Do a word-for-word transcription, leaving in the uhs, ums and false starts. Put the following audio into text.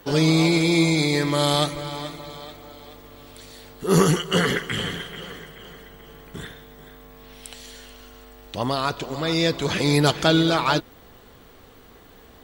عظيما طمعت أمية حين قل عد